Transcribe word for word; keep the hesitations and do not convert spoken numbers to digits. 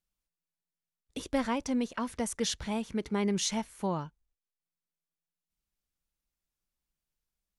Ich bereite mich auf das Gespräch mit meinem Chef vor.